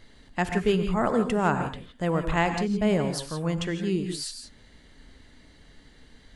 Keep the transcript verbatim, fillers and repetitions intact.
After being partly dried, they were packed in bales for winter use.